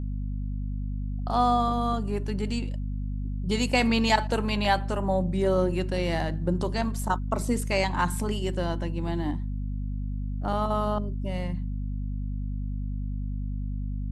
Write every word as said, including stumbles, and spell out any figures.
Oh gitu. Jadi jadi kayak miniatur-miniatur mobil gitu ya. Bentuknya sa- persis kayak yang asli gitu atau gimana? Oke.